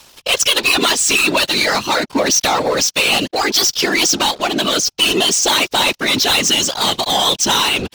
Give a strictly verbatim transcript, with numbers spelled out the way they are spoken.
It's going to be a must-see whether you're a hardcore Star Wars fan or just curious about one of the most famous sci-fi franchises of all time.